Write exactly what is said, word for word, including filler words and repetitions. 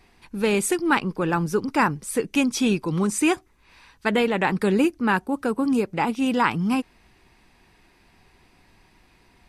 về sức mạnh của lòng dũng cảm, sự kiên trì của môn xiếc. Và đây là đoạn clip mà Quốc cơ Quốc nghiệp đã ghi lại ngay.